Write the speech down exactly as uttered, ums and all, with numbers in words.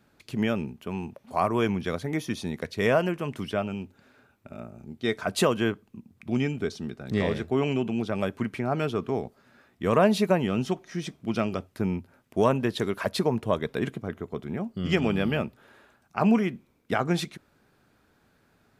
키면 좀 과로의 문제가 생길 수 있으니까 제한을 좀 두자는 어, 게 같이 어제 논의는 됐습니다. 그러니까 예. 어제 고용노동부 장관이 브리핑하면서도 열한 시간 연속 휴식 보장 같은 보완 대책을 같이 검토하겠다 이렇게 밝혔거든요. 음. 이게 뭐냐면 아무리 야근시키